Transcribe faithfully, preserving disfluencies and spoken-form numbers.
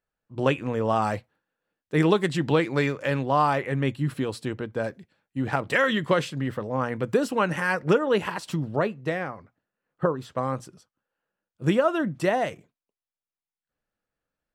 blatantly lie. They look at you blatantly and lie and make you feel stupid that you, how dare you question me for lying? But this one has literally has to write down her responses. The other day,